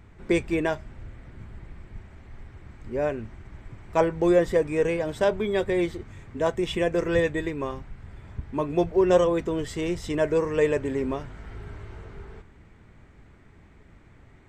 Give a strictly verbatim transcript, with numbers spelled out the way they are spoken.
Piki na. Yan. Kalbo yan si Aguirre. Ang sabi niya kay dati Senador Leila de Lima, mag-move on na raw itong si Senador Leila de Lima.